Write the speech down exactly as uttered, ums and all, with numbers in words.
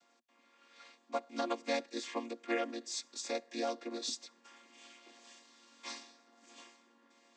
But none of that is from the pyramids, said the alchemist.